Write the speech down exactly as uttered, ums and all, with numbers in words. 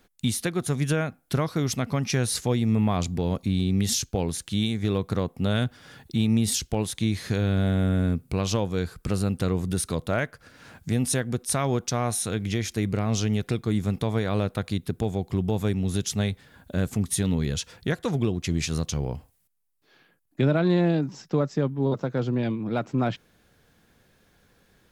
I z tego co widzę, trochę już na koncie swoim masz, bo i mistrz Polski wielokrotny, i mistrz polskich e, plażowych prezenterów dyskotek, więc jakby cały czas gdzieś w tej branży nie tylko eventowej, ale takiej typowo klubowej, muzycznej e, funkcjonujesz. Jak to w ogóle u ciebie się zaczęło? Generalnie sytuacja była taka, że miałem lat naście